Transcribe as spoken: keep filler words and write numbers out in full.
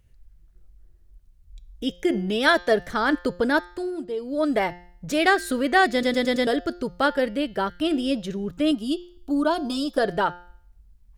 इक नेहा तरखान तुप्पना धूं देऊ होंदा ऐ जेह्ड़ा सुविधाजनक विकल्प तुप्पा करदे गाह्कें दियें जरूरतें गी पूरा नेईं करदा।